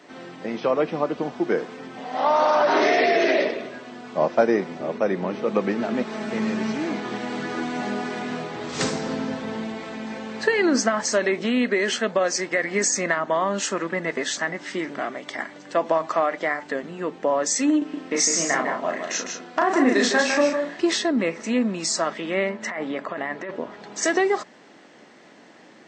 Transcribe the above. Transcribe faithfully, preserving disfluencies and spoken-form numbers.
انشالله که حالتون خوبه. آفرین آفرین ماشاءالله به این همه انرژی. تو این نوزده سالگی به عشق بازیگری سینما شروع به نوشتن فیلمنامه کرد تا با کارگردانی و بازی به سینما وارد شد. بعد نوشتنش رو پیش مهدی میثاقی تهیه کننده برد. صدای